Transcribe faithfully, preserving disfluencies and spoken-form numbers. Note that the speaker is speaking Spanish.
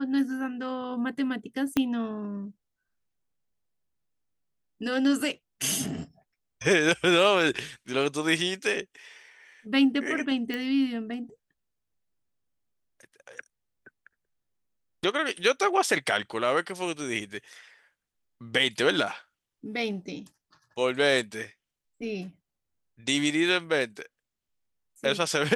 no es usando matemáticas, sino, no, no sé, No, de lo que tú dijiste. veinte por veinte dividido en veinte. Yo creo que yo te voy a hacer cálculo, a ver qué fue que tú dijiste. Veinte, ¿verdad? Veinte. Por veinte. Sí, Dividido en veinte. Eso Sí. hace,